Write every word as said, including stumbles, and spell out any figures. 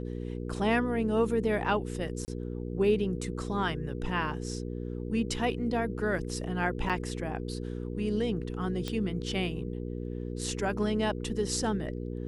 clambering over their outfits, waiting to climb the pass. We tightened our girths and our pack straps. We linked on the human chain. Struggling up to the summit,